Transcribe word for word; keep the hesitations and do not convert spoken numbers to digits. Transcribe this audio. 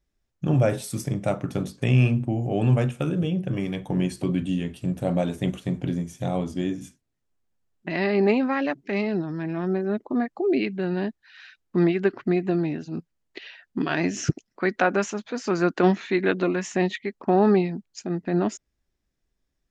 Não vai te sustentar por tanto tempo, ou não vai te fazer bem também, né? Comer isso todo dia, quem trabalha cem por cento presencial às vezes. É, e nem vale a pena, melhor mesmo é comer comida, né? Comida, comida mesmo. Mas, coitada dessas pessoas, eu tenho um filho adolescente que come, você não tem noção.